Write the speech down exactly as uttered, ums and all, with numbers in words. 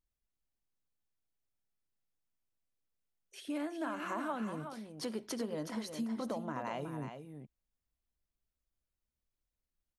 天呐，还好你这个这个人他是听不懂马来语。